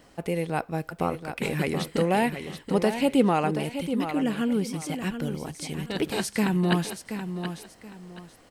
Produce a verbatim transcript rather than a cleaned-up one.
tilillä vaikka palkkakin ihan just tulee, mutta et heti mä alan miettiä, että mä kyllä haluaisin se Apple Watchin, että pitäisköhän muosta.